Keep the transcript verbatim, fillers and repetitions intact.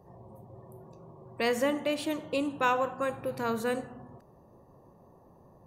Presentation in PowerPoint two thousand